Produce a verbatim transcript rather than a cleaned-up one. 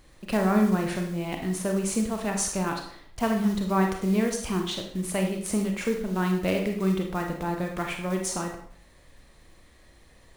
make our own way from there, and so we sent off our scout, telling him to ride to the nearest township and say he'd seen a trooper lying badly wounded by the Bargo Brush roadside.